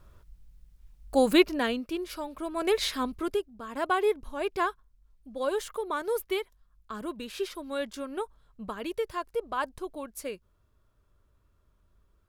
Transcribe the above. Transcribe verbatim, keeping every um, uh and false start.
Covid nineteen সংক্রমণের সাম্প্রতিক বাড়াবাড়ির ভয়টা বয়স্ক মানুষদের আরও বেশি সময়ের জন্য বাড়িতে থাকতে বাধ্য করছে।